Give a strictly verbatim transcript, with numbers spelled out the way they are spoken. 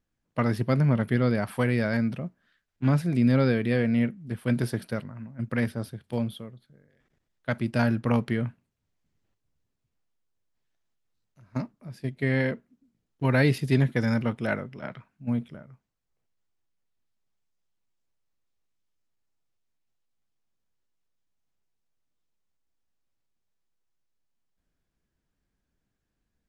Participantes me refiero de afuera y de adentro, más el dinero debería venir de fuentes externas, ¿no? Empresas, sponsors, eh, capital propio. Ajá. Así que por ahí sí tienes que tenerlo claro, claro, muy claro.